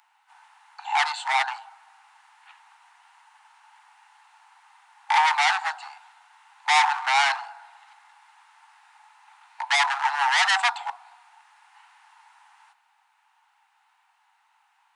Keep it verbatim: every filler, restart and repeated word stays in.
Hari swali وهو معرفة بعض المعاني وبعض الأمور، وهذا فتح